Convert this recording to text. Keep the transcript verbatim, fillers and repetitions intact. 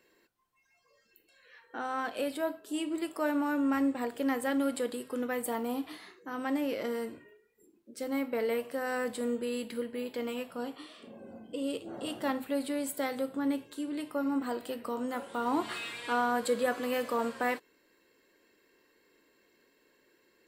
এইযোৰ কি বুলি কয় মই মান ভালকে নাজানো যদি কোনোবাই জানে মানে যেনে বেলেগ জোনবিৰি ঢোলবিৰি তেনেকৈ কয় এই এই কাণফুলিযোৰ ষ্টাইলটোক মানে কি বুলি কয় মই ভালকে গম নাপাওঁ যদি আপোনালোকে গম পায়